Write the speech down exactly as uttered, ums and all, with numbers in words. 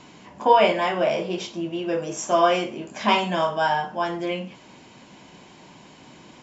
Cole and I were at H D B when we saw it, you kind of uh wondering